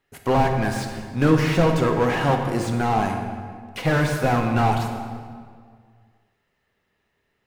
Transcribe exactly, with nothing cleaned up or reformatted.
With blackness, no shelter or help is nigh. Carest thou not